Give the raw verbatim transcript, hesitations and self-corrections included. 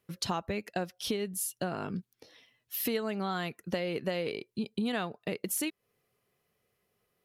topic of kids um, feeling like they, they, you know, it seems